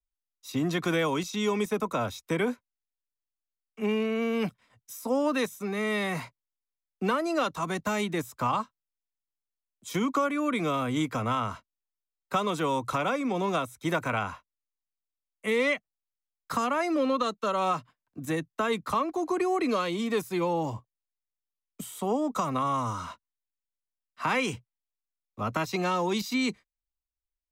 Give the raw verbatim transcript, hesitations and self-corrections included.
新宿で美味しいお店とか知ってる？うーん、そうですね。何が食べたいですか？中華料理がいいかな。彼女、辛いものが好きだから。え、辛いものだったら絶対韓国料理がいいですよ。そうかな。はい。私が美味しい